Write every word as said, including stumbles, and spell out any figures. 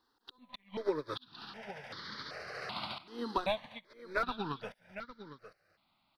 तेलुगू बोलत असतो, मी मराठी कन्नड बोलत असतो, कन्नड बोलत असतो.